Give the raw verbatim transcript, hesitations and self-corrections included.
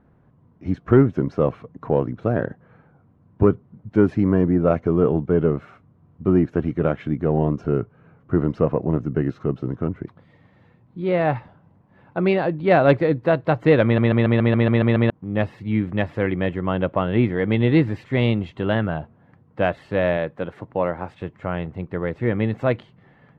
he's proved himself a quality player. But does he maybe lack a little bit of belief that he could actually go on to prove himself at one of the biggest clubs in the country? Yeah. I mean, uh, yeah, like uh, that. That's it. I mean, I mean, I mean, I mean, I mean, I mean, I mean, I mean. Nef- you've necessarily made your mind up on it either. I mean, it is a strange dilemma that uh, that a footballer has to try and think their way through. I mean, it's like